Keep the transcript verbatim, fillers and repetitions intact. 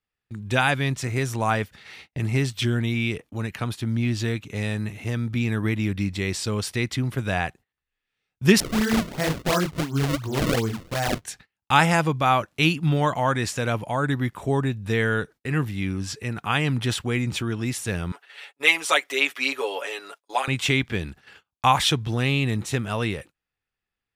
dive into his life and his journey when it comes to music and him being a radio D J. So stay tuned for that. This series has started to really grow. In fact, I have about eight more artists that have already recorded their interviews, and I am just waiting to release them. Names like Dave Beagle and Lonnie Chapin, Asha Blaine, and Tim Elliott.